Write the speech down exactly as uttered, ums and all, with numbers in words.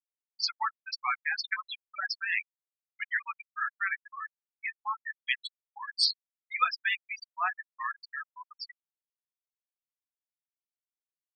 Support for this podcast comes from U S Bank. When you're looking for a credit card, get one that fits rewards. U S Bank Visa Platinum Card is your policy.